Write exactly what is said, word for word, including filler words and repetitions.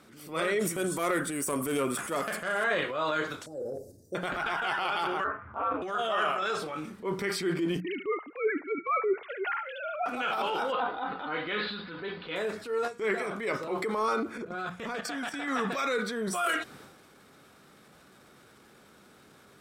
Flames and butter juice on video destruct. Alright, well, there's the poll. I'll have to work, I'll have to work hard for this one. What picture can you... No, I guess just a big canister of that There's going to be a so. Pokemon. Uh, I choose you, butter juice. Butter